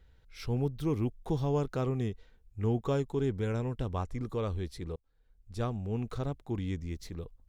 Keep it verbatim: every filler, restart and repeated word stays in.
সমুদ্র রুক্ষ হওয়ার কারণে নৌকায় করে বেড়ানোটা বাতিল করা হয়েছিল, যা মন খারাপ করিয়ে দিয়েছিল।